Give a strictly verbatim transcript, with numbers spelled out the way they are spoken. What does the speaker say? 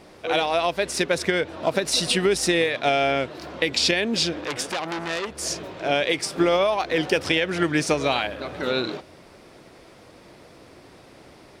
Alors en fait c'est parce que en fait si tu veux c'est euh, Exchange, Exterminate, euh, Explore et le quatrième je l'oublie sans arrêt. Donc, euh...